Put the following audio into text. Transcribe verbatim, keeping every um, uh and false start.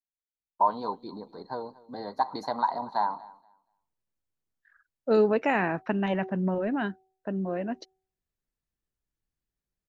có nhiều kỷ niệm tuổi thơ, bây giờ chắc đi xem lại không sao. Ừ, với cả phần này là phần mới mà, phần mới nó